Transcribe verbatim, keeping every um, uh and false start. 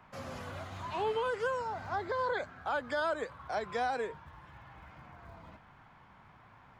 Oh my God, I got it, I got it, I got it.